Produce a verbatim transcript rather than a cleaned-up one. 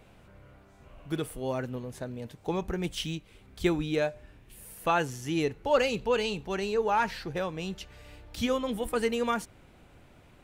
God of War no lançamento, como eu prometi que eu ia fazer. Porém, porém, porém, eu acho realmente que eu não vou fazer nenhuma